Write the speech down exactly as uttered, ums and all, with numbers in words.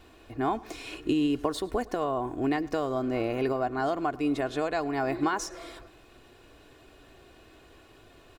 ¿no? Y por supuesto un acto donde el gobernador Martín Yarlora una vez más